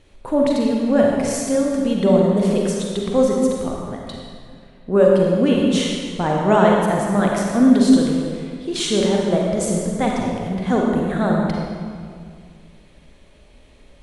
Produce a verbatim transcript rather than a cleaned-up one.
Quantity of work still to be done in the fixed deposits department, work in which, by rights as Mike's understudy, he should have lent a sympathetic and helping hand.